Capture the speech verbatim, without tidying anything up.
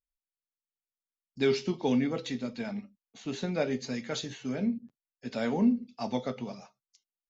Deustuko Unibertsitatean zuzendaritza ikasi zuen eta egun abokatua da.